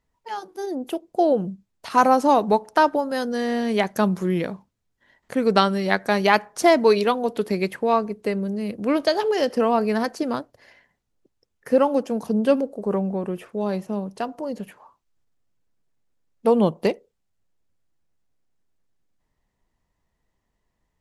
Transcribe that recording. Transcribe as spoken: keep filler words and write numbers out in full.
회는 조금 달아서 먹다 보면은 약간 물려. 그리고 나는 약간 야채 뭐 이런 것도 되게 좋아하기 때문에, 물론 짜장면에 들어가긴 하지만, 그런 거 좀 건져 먹고 그런 거를 좋아해서 짬뽕이 더 좋아. 너는 어때?